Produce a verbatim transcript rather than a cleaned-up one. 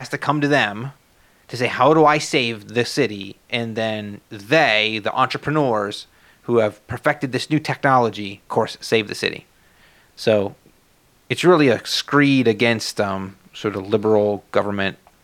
has to come to them to say, how do I save the city? And then they, the entrepreneurs who have perfected this new technology, of course, save the city. So it's really a screed against um, sort of liberal government